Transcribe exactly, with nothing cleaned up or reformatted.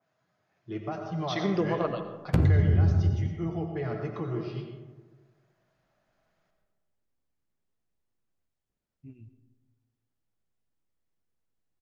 Les bâtiments 지금도 화가 나. accueillent l'Institut européen d'écologie. 음.